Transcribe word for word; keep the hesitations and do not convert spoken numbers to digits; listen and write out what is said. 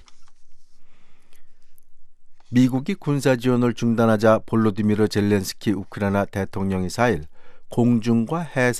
미국이 군사 지원을 중단하자 볼로디미르 젤렌스키 우크라이나 대통령이 사 일 공중과 해상